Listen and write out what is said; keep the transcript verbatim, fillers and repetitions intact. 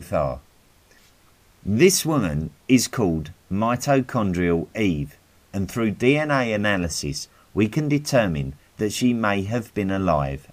Thar. This woman is called Mitochondrial Eve, and through D N A analysis we can determine that she may have been alive